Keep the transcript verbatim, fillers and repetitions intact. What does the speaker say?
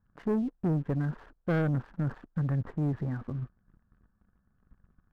T. Eagerness, earnestness, and enthusiasm.